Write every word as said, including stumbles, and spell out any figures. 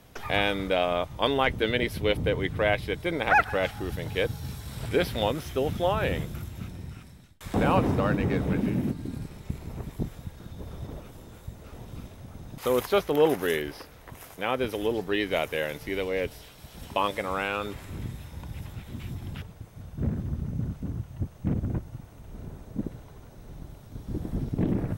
And uh, unlike the Mini Swift that we crashed that didn't have a crash proofing kit, this one's still flying. Now it's starting to get windy. So it's just a little breeze. Now there's a little breeze out there, and see the way it's bonking around?